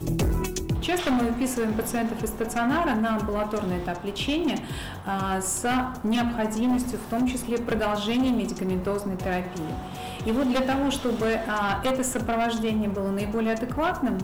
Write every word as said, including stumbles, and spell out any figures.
Часто мы выписываем пациентов из стационара на амбулаторный этап лечения с необходимостью в том числе продолжения медикаментозной терапии. И вот для того, чтобы это сопровождение было наиболее адекватным,